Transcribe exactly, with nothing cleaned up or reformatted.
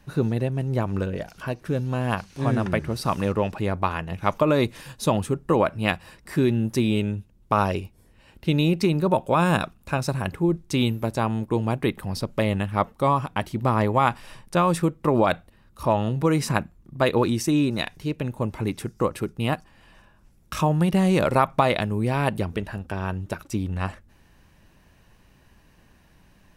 คือไม่ได้แม่นยำเลยอะคาดเคลื่อนมากพอนำไปทดสอบในโรงพยาบาลนะครับก็เลยส่งชุดตรวจเนี่ยคืนจีนไปทีนี้จีนก็บอกว่าทางสถานทูตจีนประจำกรุงมาดริดของสเปนนะครับก็อธิบายว่าเจ้าชุดตรวจของบริษัท BioEasy เนี่ยที่เป็นคนผลิตชุดตรวจชุดเนี้ยเขาไม่ได้รับใบอนุญาตอย่างเป็นทางการจากจีนนะ